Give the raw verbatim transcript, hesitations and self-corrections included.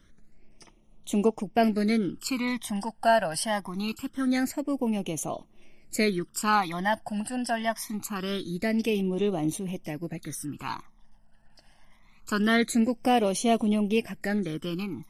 중국 국방부는 칠일 중국과 러시아군이 태평양 서부공역에서 제육 차 연합공중전략순찰의 이 단계 임무를 완수했다고 밝혔습니다. 전날 중국과 러시아 군용기 각각 네 대는